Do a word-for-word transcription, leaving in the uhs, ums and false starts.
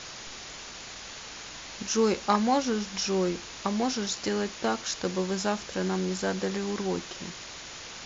джой а можешь джой а можешь сделать так чтобы вы завтра нам не задали уроки